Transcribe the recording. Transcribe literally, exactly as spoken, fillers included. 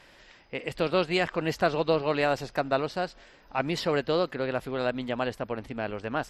Eh, estos dos días con estas dos goleadas escandalosas, a mí sobre todo creo que la figura de Lamine Yamal está por encima de los demás.